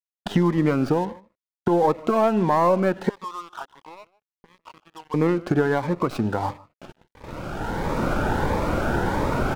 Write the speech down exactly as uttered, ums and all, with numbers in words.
기울이면서 또 어떠한 마음의 태도를 가지고 기도문을 드려야 할 것인가?